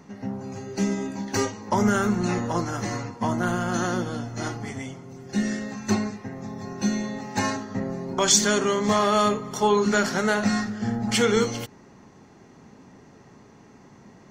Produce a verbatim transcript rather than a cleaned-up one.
Onam, onam, ona benim. Başta rumal, kolda xana, külüp